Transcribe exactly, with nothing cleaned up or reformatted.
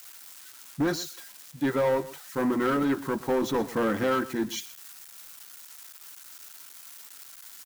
This developed from an earlier proposal for a heritage